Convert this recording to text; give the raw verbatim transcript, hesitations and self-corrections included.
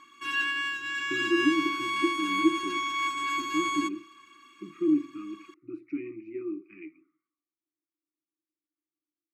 In the mood of dipping liquid, the alchemist took from his pouch the strange yellow egg.